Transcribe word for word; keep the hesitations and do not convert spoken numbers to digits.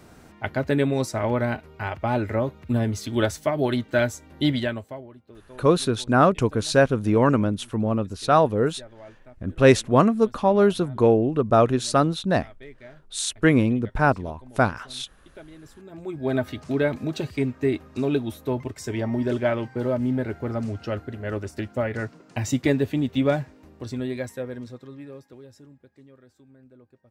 Acá tenemos ahora a Balrog, una de mis figuras favoritas y villano favorito de todos. Kosas now took a set of the ornaments from one of the salvers and placed one of the collars of gold about his son's neck, springing the padlock fast. También es una muy buena figura. Mucha gente no le gustó porque se veía muy delgado, pero a mí me recuerda mucho al primero de Street Fighter. Así que en definitiva, por si no llegaste a ver mis otros videos, te voy a hacer un pequeño resumen de lo que pasó.